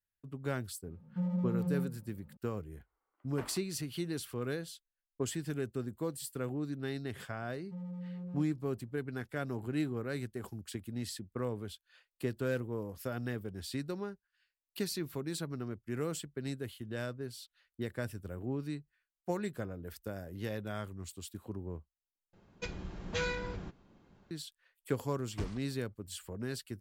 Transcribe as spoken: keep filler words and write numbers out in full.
του γκάνγκστερ που ερωτεύεται τη Βικτόρια. Μου εξήγησε χίλιες φορές πως ήθελε το δικό της τραγούδι να είναι high. Μου είπε ότι πρέπει να κάνω γρήγορα γιατί έχουν ξεκινήσει οι πρόβες και το έργο θα ανέβαινε σύντομα, και συμφωνήσαμε να με πληρώσει πενήντα χιλιάδες για κάθε τραγούδι. Πολύ καλά λεφτά για ένα άγνωστο στιχουργό. Και ο χώρος γεμίζει από τις φωνές και